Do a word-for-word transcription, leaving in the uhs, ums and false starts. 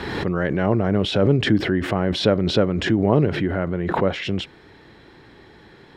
right now, nine oh seven, two three five, seven seven two one, if you have any questions.